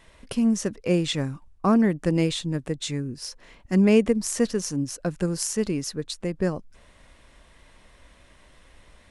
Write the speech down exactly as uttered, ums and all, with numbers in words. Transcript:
Kings of Asia honored the nation of the Jews and made them citizens of those cities which they built.